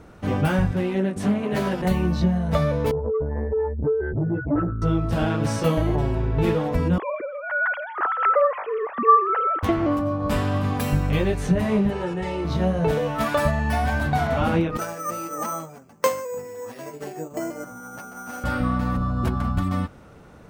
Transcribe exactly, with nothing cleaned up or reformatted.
You might be entertaining an angel. Sometimes it's so hard, you don't know. Entertaining an angel. Oh, you might need one. Where you go?